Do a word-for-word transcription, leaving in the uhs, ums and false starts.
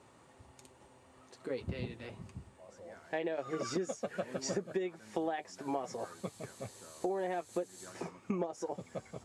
It's a great day today. I know, it's just, just a big flexed muscle. Four and a half foot muscle.